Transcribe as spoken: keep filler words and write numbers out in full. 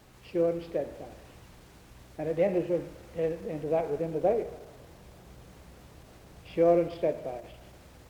sure and steadfast. And it enters into that within the veil. Sure and steadfast.